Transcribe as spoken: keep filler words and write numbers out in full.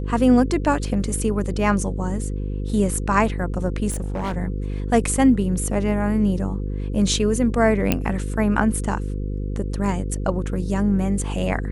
Having looked about him to see where the damsel was, he espied her above a piece of water, like sunbeams threaded on a needle, and she was embroidering at a frame unstuffed, the threads of which were young men's hair.